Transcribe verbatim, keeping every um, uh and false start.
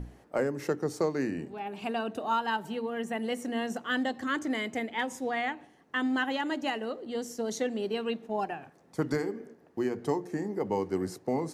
I am Shakasali. Well, hello to all our viewers and listeners on the continent and elsewhere. I'm Mariama Diallo, your social media reporter. Today, we are talking about the response